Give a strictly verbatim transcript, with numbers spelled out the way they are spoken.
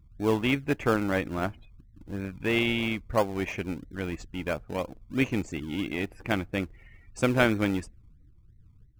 we'll leave the turn right and left. They probably shouldn't really speed up. Well, we can see. It's the kind of thing. Sometimes when you